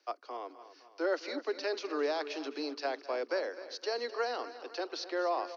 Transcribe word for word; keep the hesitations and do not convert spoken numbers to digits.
com. There are few potential reactions of being attacked by a bear. Stand your ground. Attempt to scare off.